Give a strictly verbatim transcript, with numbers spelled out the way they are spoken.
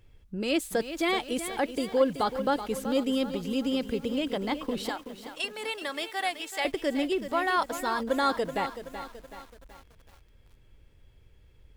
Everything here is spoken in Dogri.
में सच्चैं इस हट्टी कोल बक्ख बक्ख किसमें दियें बिजली दियें फिटिंगें कन्नै खुश आं। एह् मेरे नमें घरै गी सैट्ट करने गी बड़ा असान बनाऽ करदा ऐ।